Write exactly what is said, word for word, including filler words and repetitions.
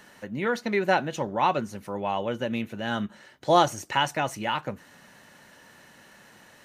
But New York's going to be without Mitchell Robinson for a while. What does that mean for them? Plus, is Pascal Siakam